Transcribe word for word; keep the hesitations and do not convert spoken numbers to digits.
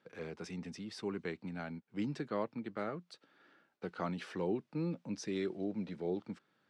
äh, das Intensivsolebecken in einen Wintergarten gebaut. Da kann ich floaten und sehe oben die Wolken